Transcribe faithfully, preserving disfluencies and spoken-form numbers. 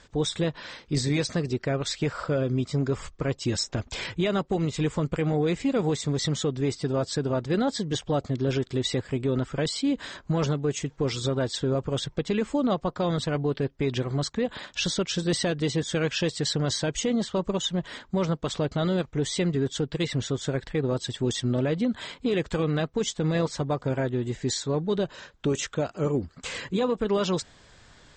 после известных декабрьских митингов протеста. Я напомню, телефон прямого эфира восемь восемьсот двести двадцать два двенадцать, бесплатный для жителей всех регионов России. Можно будет чуть позже задать свои вопросы по телефону, а пока у нас работает пейджер в Москве шестьсот шестьдесят десять сорок шесть, смс-сообщение с вопросами можно послать на номер плюс семь девятьсот три семьсот сорок три двадцать восемь ноль один и электронная почта mail собака радио дефис свобода точка ру. Я бы предложил...